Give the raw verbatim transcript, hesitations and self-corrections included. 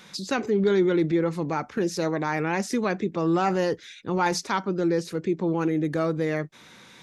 something really, really beautiful about Prince Edward Island. I see why people love it and why it's top of the list for people wanting to go there.